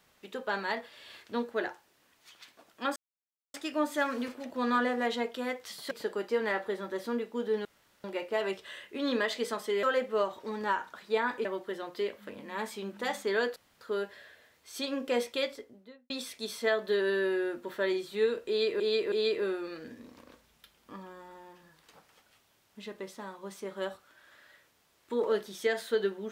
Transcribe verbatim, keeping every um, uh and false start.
plutôt pas mal. Donc voilà. En ce qui concerne du coup qu'on enlève la jaquette, sur ce côté on a la présentation du coup de nos mangaka avec une image qui est censée... Sur les bords on n'a rien et représenté, enfin il y en a un c'est une tasse et l'autre c'est une casquette de vis qui sert de pour faire les yeux et, et, et euh, euh, j'appelle ça un resserreur pour, euh, qui sert soit de bouche